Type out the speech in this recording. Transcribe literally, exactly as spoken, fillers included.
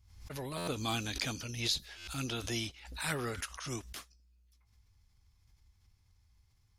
several other minor companies under the Arad Group.